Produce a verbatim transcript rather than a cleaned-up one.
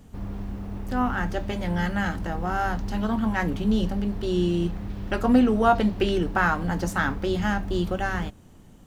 ก็อาจจะเป็นอย่างนั้นอ่ะแต่ว่าฉันก็ต้องทำงานอยู่ที่นี่ต้องเป็นปีแล้วก็ไม่รู้ว่าเป็นปีหรือเปล่ามันอาจจะสามปีห้าปีก็ได้